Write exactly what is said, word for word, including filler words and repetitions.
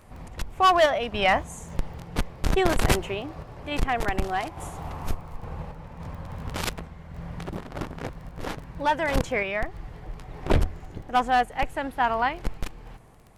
four-wheel A B S, keyless entry, daytime running lights, leather interior. It also has X M satellite,